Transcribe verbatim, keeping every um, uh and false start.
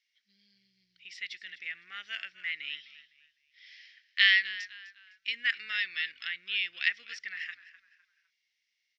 He said, you're going to be a mother of many. And in that moment, I knew whatever was going to happen,